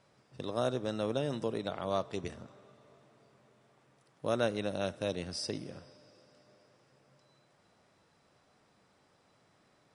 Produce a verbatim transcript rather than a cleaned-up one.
في الغالب أنه لا ينظر إلى عواقبها ولا إلى آثارها السيئة.